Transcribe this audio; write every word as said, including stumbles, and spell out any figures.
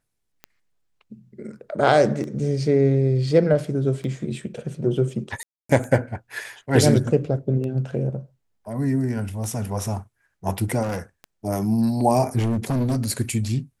Bah, d- d- j'ai- j'aime la philosophie, je suis, je suis très philosophique. Je suis Ouais, quelqu'un de j'ai- très platonien, très... euh, ah oui, oui, je vois ça, je vois ça. En tout cas, ouais. Euh, moi, je vais prendre note de ce que tu dis.